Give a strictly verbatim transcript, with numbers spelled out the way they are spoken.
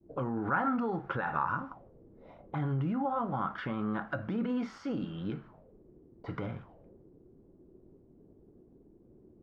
Randall Clever, and you are watching B B C Today.